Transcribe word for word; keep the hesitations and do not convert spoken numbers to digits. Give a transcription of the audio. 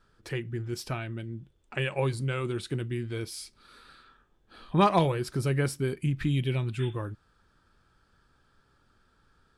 take me this time. And I always know there's going to be this, well, not always, because I guess the E P you did on the Jewel Garden.